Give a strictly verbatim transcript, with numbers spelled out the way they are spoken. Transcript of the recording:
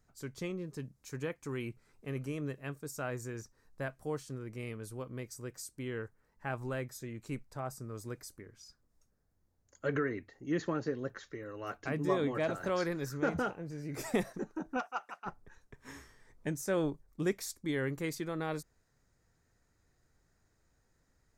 So changing to trajectory in a game that emphasizes that portion of the game is what makes Lick Spear have legs, so you keep tossing those Lick Spears. Agreed. You just want to say Lick Spear a lot. I do. You got to throw it in as many times as you can. And so Lick Spear, in case you don't know how to